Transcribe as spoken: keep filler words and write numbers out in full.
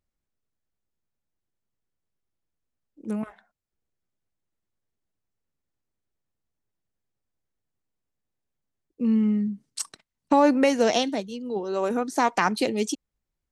Đúng rồi. Ừm, thôi bây giờ em phải đi ngủ rồi, hôm sau tám chuyện với chị.